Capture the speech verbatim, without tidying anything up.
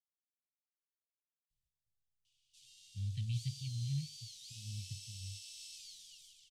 แต่มีสกิลใช่ไหมมีสกิล